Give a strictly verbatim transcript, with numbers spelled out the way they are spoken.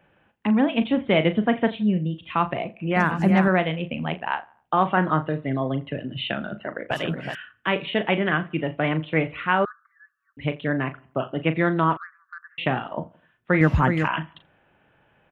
I'm really interested. It's just like such a unique topic. Yeah. I've yeah. never read anything like that. I'll find the author's name. I'll link to it in the show notes, everybody. Sure. I should, I didn't ask you this, but I am curious. How do you pick your next book? Like if you're not writing for the show, for your podcast, for your-